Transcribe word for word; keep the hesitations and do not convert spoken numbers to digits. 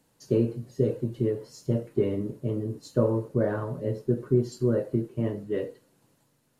State executive stepped in and installed Rao as the pre-selected candidate.